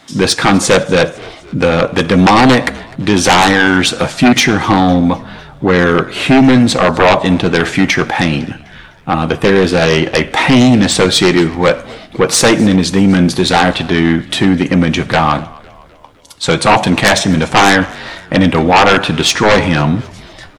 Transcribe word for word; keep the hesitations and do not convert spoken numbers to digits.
this concept that the, the demonic desires a future home where humans are brought into their future pain. Uh, that there is a, a pain associated with what, what Satan and his demons desire to do to the image of God. So it's often cast him into fire and into water to destroy him.